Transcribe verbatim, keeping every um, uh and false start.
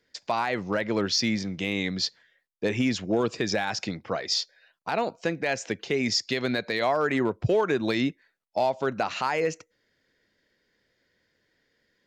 five regular season games that he's worth his asking price. I don't think that's the case, given that they already reportedly offered the highest